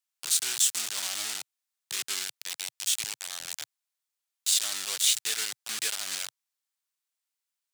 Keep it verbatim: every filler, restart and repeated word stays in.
する순종하는 저희들에게 주시기를 바랍니다. 시간도 시대를 분별하며